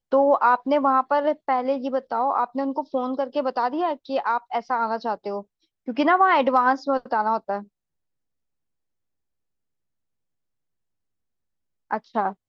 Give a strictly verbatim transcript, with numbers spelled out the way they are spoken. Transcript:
तो आपने वहां पर पहले ये बताओ, आपने उनको फोन करके बता दिया कि आप ऐसा आना चाहते हो? क्योंकि ना वहाँ एडवांस में बताना होता है। अच्छा,